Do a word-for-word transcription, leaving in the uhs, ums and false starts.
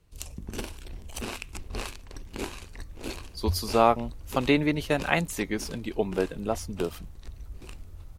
Sozusagen, von denen wir nicht ein einziges in die Umwelt entlassen dürfen.